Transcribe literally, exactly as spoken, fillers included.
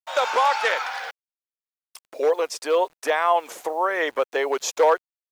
The bucket. Portland still down three, but they would start